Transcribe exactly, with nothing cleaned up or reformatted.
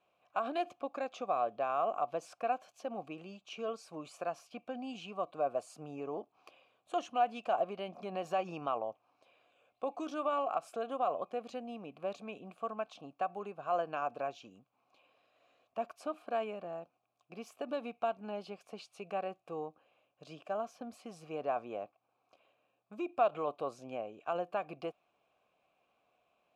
A hned pokračoval dál a ve zkratce mu vylíčil svůj strastiplný život ve vesmíru, což mladíka evidentně nezajímalo. Pokuřoval a sledoval otevřenými dveřmi informační tabuli v hale nádraží. Tak co, frajere, kdy z tebe vypadne, že chceš cigaretu? Říkala jsem si zvědavě. Vypadlo to z něj, ale tak de...